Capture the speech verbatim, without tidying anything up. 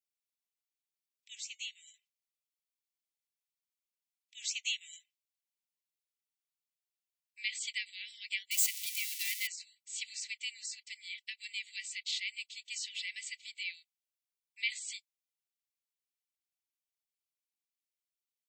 Positivo. Positivo. Merci d'avoir regardé cette vidéo de Hanazo. Si vous souhaitez nous soutenir, abonnez-vous à cette chaîne et cliquez sur j'aime à cette vidéo. Merci.